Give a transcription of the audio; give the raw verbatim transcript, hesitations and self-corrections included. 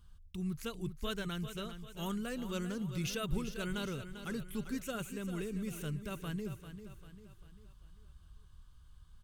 तुमचं उत्पादनांचं ऑनलाईन वर्णन दिशाभूल करणारं आणि चुकीचं असल्यामुळे मी संतापाने